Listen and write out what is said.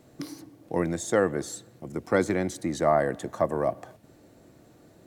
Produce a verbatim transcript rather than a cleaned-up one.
or in the service of the President's desire to cover up.